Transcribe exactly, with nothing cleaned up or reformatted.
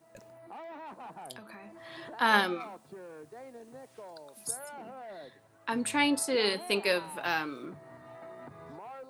Okay. Um, I'm trying to think of um,